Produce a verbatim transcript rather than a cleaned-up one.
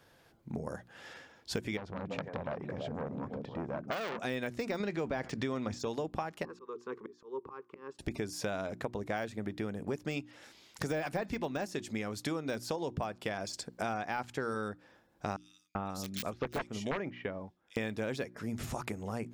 more. So if you guys want to check that out, you guys are more than welcome to do that. Oh, and I think I'm going to go back to doing my solo podcast, although it's not going to be a solo podcast because uh, a couple of guys are going to be doing it with me. Because I've had people message me. I was doing that solo podcast uh, after uh, um, I was looking up in the morning show, and uh, there's that green fucking light.